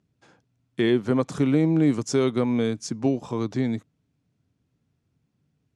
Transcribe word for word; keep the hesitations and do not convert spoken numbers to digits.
ומתחילים להיווצר גם ציבור חרדי